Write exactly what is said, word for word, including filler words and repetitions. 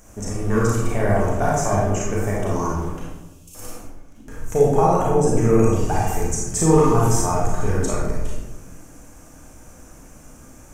There's any nasty tear out of the backside which would affect alignment. Four pilot holes are drilled on the back fence, two on either side of the clearance opening.